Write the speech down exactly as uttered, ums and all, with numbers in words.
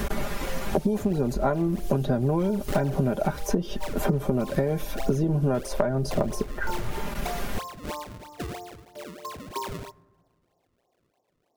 Rufen Sie uns an unter null einhundertachtzig fünfhundertelf siebenhundertzweiundzwanzig.